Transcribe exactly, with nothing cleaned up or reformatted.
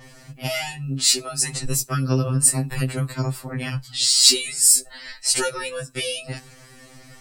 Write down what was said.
and she moves into this bungalow in San Pedro, California. She's struggling with being